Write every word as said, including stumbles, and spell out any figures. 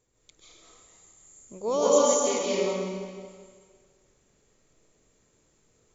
голос на первом.